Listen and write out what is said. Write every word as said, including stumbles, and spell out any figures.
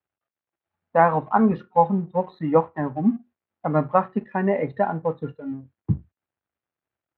Darauf angesprochen, druckste Jochen herum, aber brachte keine echte Antwort zustande.